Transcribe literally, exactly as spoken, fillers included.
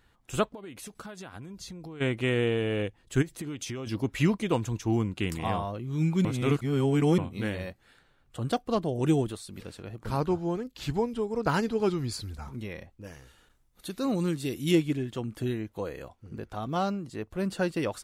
조작법에 익숙하지 않은 친구에게 조이스틱을 쥐어주고 비웃기도 엄청 좋은 게임이에요. 아, 은근히 요런 어, 네. 예. 전작보다 더 어려워졌습니다. 제가 해보니까. 갓 오브 워는 기본적으로 난이도가 좀 있습니다. 예. 네. 어쨌든 오늘 이제 이 얘기를 좀 드릴 거예요. 음. 근데 다만 이제 프랜차이즈의 역사